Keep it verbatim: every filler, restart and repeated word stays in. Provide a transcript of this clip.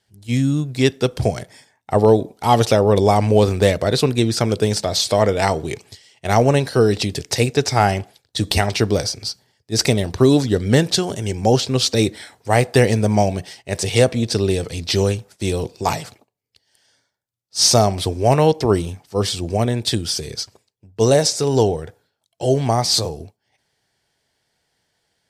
You get the point. I wrote, obviously I wrote a lot more than that, but I just want to give you some of the things that I started out with. And I want to encourage you to take the time to count your blessings. This can improve your mental and emotional state right there in the moment and to help you to live a joy-filled life. Psalms one oh three verses one and two says, "Bless the Lord, O my soul,